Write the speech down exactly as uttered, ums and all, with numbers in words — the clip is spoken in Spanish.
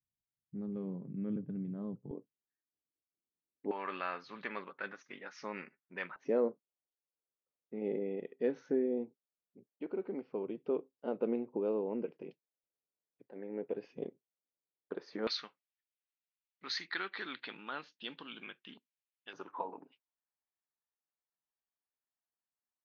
No lo, no lo he terminado por, por las últimas batallas que ya son demasiado. Eh, ese, yo creo que mi favorito. Ah, también he jugado Undertale, que también me parece precioso. Pero sí, creo que el que más tiempo le metí es el Hollow Knight.